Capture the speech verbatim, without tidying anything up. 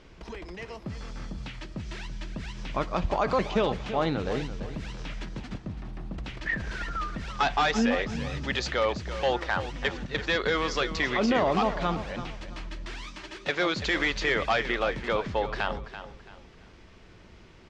Quick, nigga. I, I, I got a kill, finally. I, I say, we just go full camp. If, if there, it was like two v two... Oh no, I'm not camping. If it was two v two, I'd be like, go full camp.